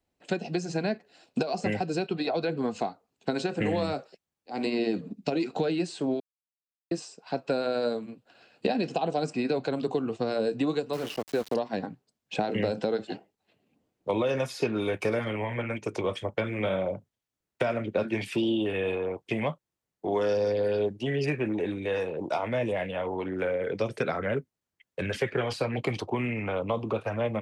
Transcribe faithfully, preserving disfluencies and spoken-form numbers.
فاتح business هناك، ده أصلًا في إمم. حد ذاته بيعود عليك بمنفعة، فأنا شايف إن إمم. هو يعني طريق كويس و كويس حتى يعني تتعرّف على ناس جديدة والكلام ده كلّه، فدي وجهة نظري الشخصية بصراحة يعني، مش عارف بقى إمم. أنت رأيك إيه؟ والله نفس الكلام، المهم إن أنت تبقى في مكان فعلًا بتقدّم فيه قيمة، ودي ميزة ال ال الأعمال يعني أو ال إدارة الأعمال، إن فكرة مثلًا ممكن تكون ناضجة تمامًا